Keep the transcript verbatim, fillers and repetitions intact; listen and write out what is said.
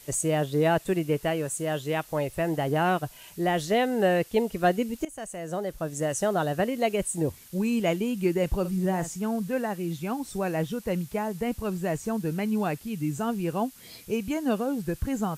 C H G A. Tous les détails au C H G A point F M. D'ailleurs, la GEM, euh, Kim, qui va débuter sa saison d'improvisation dans la vallée de la Gatineau. Oui, la Ligue d'improvisation de la région, soit la Joute amicale d'improvisation de Maniwaki et des environs, est bien heureuse de présenter